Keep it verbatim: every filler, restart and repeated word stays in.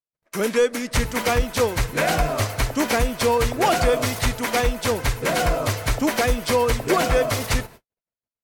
Twende bichi tukaenjoy leo, tukaenjoy wote bichi tukaenjoy leo, tukaenjoy twende bichi